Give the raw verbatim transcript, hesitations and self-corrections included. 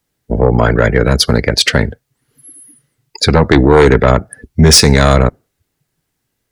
the whole mind right here. That's when it gets trained. So don't be worried about missing out on